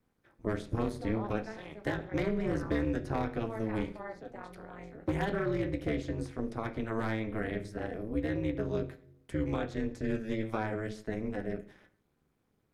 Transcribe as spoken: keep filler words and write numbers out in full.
We're supposed to, but that mainly has been the talk of the week. We had early indications from talking to Ryan Graves that we didn't need to look too much into the virus thing, that it